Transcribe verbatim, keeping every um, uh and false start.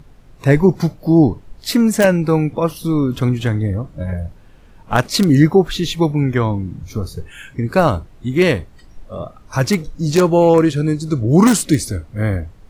대구 북구 침산동 버스 정류장이에요. 예. 아침 일곱 시 십오 분경 주었어요. 그러니까 이게 어, 아직 잊어버리셨는지도 모를 수도 있어요. 예.